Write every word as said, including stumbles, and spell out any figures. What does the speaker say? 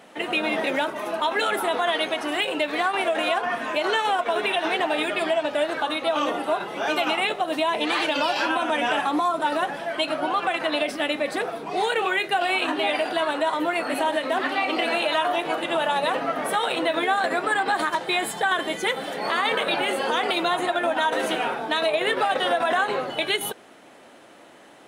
தீமிதி திருவிழா அவ்வளோ ஒரு சிறப்பாக நடைபெற்றது. இந்த விழாவினுடைய எல்லா பகுதிகளுமே நம்ம யூடியூப்ல நம்ம தொடர்ந்து பதிவிட்டே வந்துட்டு இருக்கோம். இந்த நிறைவு பகுதியாக இன்னைக்கு நம்ம கும்பப்படைத்தல் அம்மாவுக்காக இன்னைக்கு கும்பப்படைத்தல் நிகழ்ச்சி நடைபெற்று ஊர் முழுக்கவே இந்த இடத்துல வந்து அம்முடைய பிரசாதத்தை இன்றைக்கு எல்லாருமே கொடுத்துட்டு வராங்க. ஸோ இந்த விழா ரொம்ப ரொம்ப ஹாப்பியஸ்டாக இருந்துச்சு. அண்ட் இட் இஸ் அன்இமேஜினபிள் ஒன்றா இருந்துச்சு. நாங்கள் எதிர்பார்த்ததை விட இட் இஸ்